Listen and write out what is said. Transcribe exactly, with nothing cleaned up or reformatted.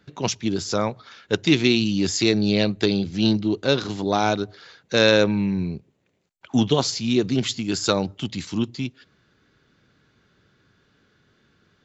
conspiração, a T V I e a C N N têm vindo a revelar um, o dossiê de investigação Tutti Frutti,